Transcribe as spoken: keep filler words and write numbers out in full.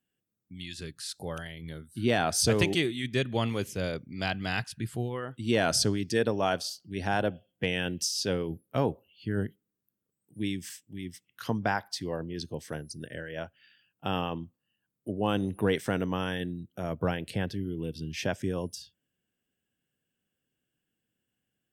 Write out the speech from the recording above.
music scoring of yeah so I think you you did one with uh, Mad Max before. Yeah, so we did a live we had a band. So oh here we've we've come back to our musical friends in the area. Um one great friend of mine, uh Brian Cantor, who lives in Sheffield,